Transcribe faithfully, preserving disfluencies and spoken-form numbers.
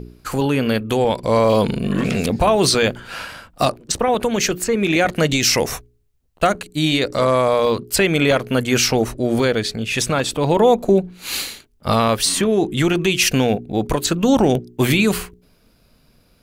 хвилини до е, паузи. Справа в тому, що цей мільярд надійшов. Так, і е, цей мільярд надійшов у вересні дві тисячі шістнадцятого року. Е, всю юридичну процедуру вів